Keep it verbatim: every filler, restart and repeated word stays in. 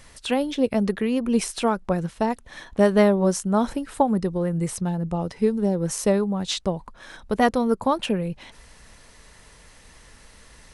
strangely and agreeably struck by the fact that there was nothing formidable in this man about whom there was so much talk, but that on the contrary,